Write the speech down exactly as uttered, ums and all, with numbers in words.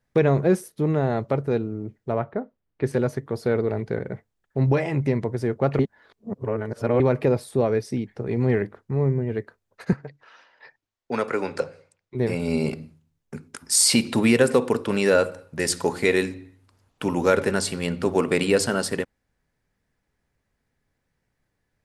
Bueno, es una parte de la vaca que se le hace cocer durante un buen tiempo, qué sé yo, cuatro días, no problema, pero igual queda suavecito y muy rico, muy, muy rico. Una pregunta. Dime. Eh, si tuvieras la oportunidad de escoger el, tu lugar de nacimiento, ¿volverías a nacer en...